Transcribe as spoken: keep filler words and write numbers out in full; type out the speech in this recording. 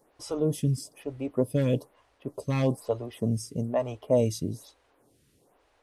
Solutions should be preferred to cloud solutions in many cases.